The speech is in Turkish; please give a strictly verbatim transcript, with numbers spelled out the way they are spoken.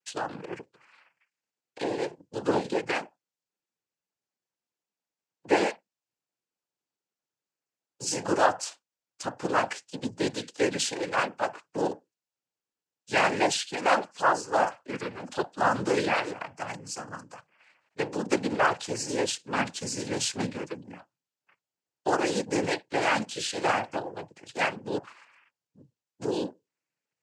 Zigurat, tapınak gibi dedikleri şeyler bak bu. Yerleşkeler fazla birinin toplandığı yerlerde aynı zamanda. Ve burada bir merkezileş, merkezileşme görünüyor. Orayı denetleyen kişiler de olabilir. Yani bu, bu